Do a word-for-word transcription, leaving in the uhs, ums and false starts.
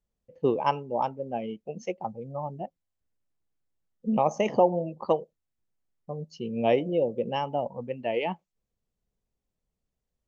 thử ăn đồ ăn bên này cũng sẽ cảm thấy ngon đấy. Nó sẽ không không không chỉ ngấy như ở Việt Nam đâu, ở bên đấy á